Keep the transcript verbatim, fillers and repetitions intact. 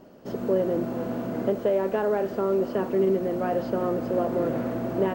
discipline and, and say, I got to write a song this afternoon and then write a song. It's a lot more natural.